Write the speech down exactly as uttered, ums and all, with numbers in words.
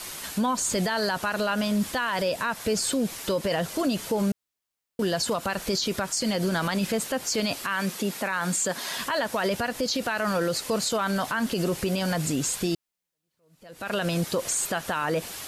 mosse dalla parlamentare a Pesutto per alcuni commenti sulla sua partecipazione ad una manifestazione anti-trans, alla quale parteciparono lo scorso anno anche gruppi neonazisti al Parlamento statale.